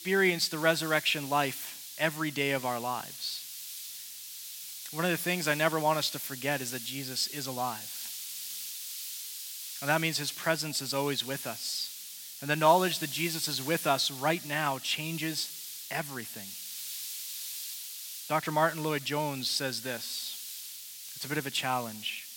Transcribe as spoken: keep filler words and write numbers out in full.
experience the resurrection life every day of our lives. One of the things I never want us to forget is that Jesus is alive. And that means his presence is always with us. And the knowledge that Jesus is with us right now changes everything. Doctor Martin Lloyd-Jones says this. It's a bit of a challenge.